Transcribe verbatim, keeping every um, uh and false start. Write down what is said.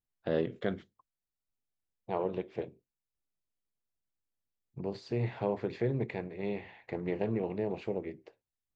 أيوة كان. هقول لك فيلم. بصي، هو في الفيلم كان إيه، كان بيغني أغنية مشهورة جدا.